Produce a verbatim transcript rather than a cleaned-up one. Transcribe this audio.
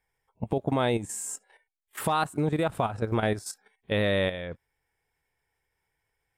um pouco mais fácil, não diria fáceis, mas é,